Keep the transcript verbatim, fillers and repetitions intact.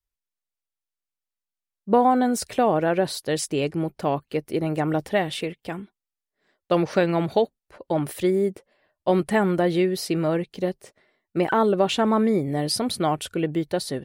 Barnens klara röster steg mot taket i den gamla träkyrkan. De sjöng om hopp, om frid, om tända ljus i mörkret, med allvarsamma miner som snart skulle bytas ut